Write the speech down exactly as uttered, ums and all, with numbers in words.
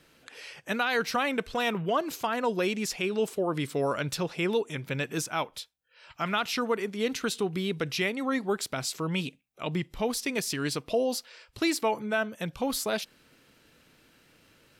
and I are trying to plan one final ladies Halo four v four until Halo Infinite is out. I'm not sure what the interest will be, but January works best for me. I'll be posting a series of polls. Please vote in them and post slash